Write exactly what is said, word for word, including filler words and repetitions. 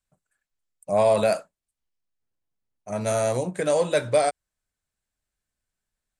اه لا، انا ممكن اقول لك بقى.